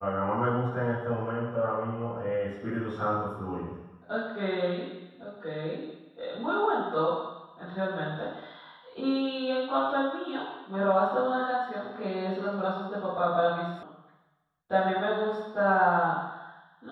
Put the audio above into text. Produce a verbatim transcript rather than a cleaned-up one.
La que más me gusta en este momento ahora mismo es Espíritu Santo Fluye. Ok, ok. Eh, muy buen top, realmente. Y en cuanto al mío, me robaste una canción que es Los brazos de papá para mí. También me gusta.